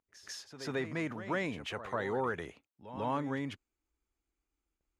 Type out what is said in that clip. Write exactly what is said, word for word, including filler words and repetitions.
so they've made range a priority. Long-range